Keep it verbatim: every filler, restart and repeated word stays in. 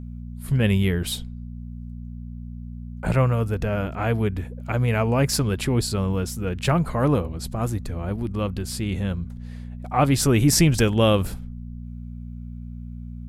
for many years. I don't know that uh, I would... I mean, I like some of the choices on the list. The Giancarlo Esposito, I would love to see him. Obviously, he seems to love